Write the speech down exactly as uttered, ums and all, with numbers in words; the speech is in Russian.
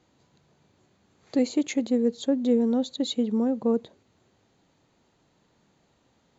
тысяча девятьсот девяносто седьмой год